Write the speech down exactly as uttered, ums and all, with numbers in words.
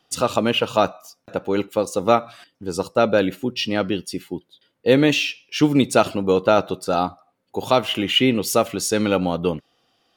ניצחה חמש אחת את הפועל כפר סבא וזכתה באליפות שנייה ברציפות. אמש שוב ניצחנו באותה התוצאה, כוכב שלישי נוסף לסמל המועדון.